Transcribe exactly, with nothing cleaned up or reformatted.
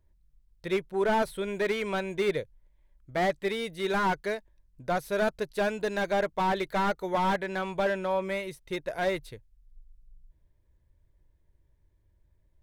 त्रिपुरा सुन्दरी मन्दिर, बैतडी जिलाक दसरथचन्द नगरपालिकाक वार्ड नम्बर नओमे स्थित अछि।